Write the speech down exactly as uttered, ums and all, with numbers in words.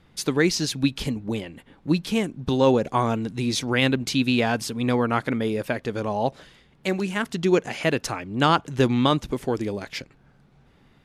It's the races we can win. We can't blow it on these random T V ads that we know are not going to be effective at all. And we have to do it ahead of time, not the month before the election.